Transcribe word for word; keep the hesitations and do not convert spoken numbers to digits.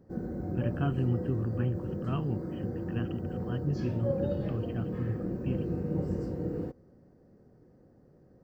Переказуємо цю грубеньку справу, щоб підкреслити складність відносин у тогочасної пірі.